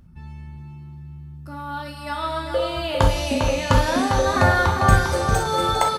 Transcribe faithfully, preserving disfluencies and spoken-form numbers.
Kaya